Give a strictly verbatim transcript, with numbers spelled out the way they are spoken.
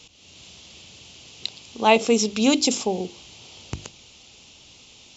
Life is beautiful.